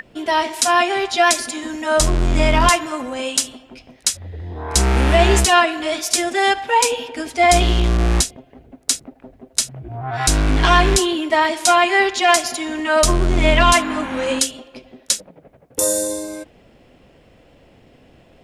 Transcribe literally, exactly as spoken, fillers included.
That fire just to know that I'm awake. Raise darkness till the break of day. And I need that fire just to know that I'm awake.